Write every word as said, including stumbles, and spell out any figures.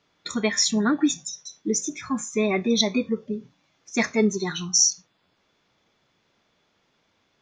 Autre version linguistique, le site français a déjà développé certaines divergences.